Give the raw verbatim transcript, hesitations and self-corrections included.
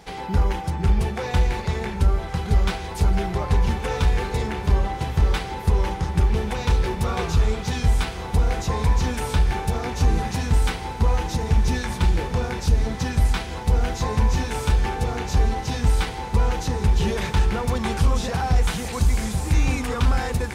No, no more waiting, no good. Tell me what are you waiting for, for, for? No more waiting. World changes, world changes, world changes, world changes, world changes, world changes, world changes, world changes. Yeah, now when you close your eyes, what do you see in your mind?